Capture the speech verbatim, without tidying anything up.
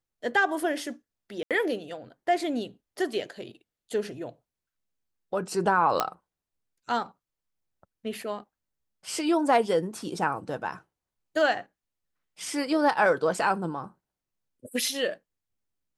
呃，大部分是别人给你用的，但是你自己也可以就是用。我知道了。嗯，你说。是用在人体上对吧？对。是用在耳朵上的吗？不是。